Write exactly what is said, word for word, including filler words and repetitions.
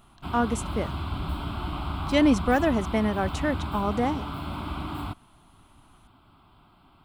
August fifth. Jenny's brother has been at our church all day.